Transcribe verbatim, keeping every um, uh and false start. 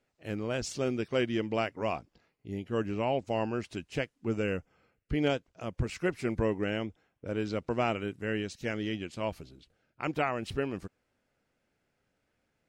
and less Slendycladium black rot. He encourages all farmers to check with their peanut uh, prescription program that is uh, provided at various county agents' offices. I'm Tyron Spearman for